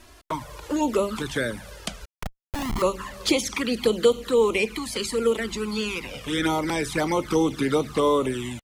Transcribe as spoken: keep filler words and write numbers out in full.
Ugo. Che c'è? Ugo, c'è scritto dottore e tu sei solo ragioniere. Sì, no, ormai siamo tutti dottori.